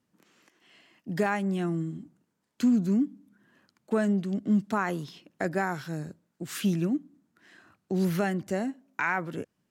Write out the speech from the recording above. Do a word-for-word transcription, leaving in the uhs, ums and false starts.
ganham tudo quando um pai agarra o filho, o levanta, abre